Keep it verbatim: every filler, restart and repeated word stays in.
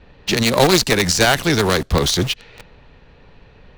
and you always get exactly the right postage.